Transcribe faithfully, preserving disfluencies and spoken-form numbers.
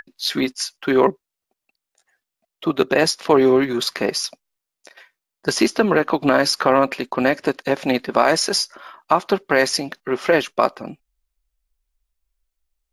suits to your to the best for your use case. The system recognizes currently connected F N I devices after pressing refresh button.